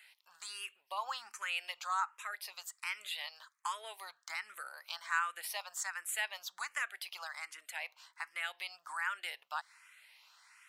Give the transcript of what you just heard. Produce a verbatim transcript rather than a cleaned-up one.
the Boeing plane that dropped parts of its engine all over Denver, and how the seven seventy-sevens with that particular engine type have now been grounded by...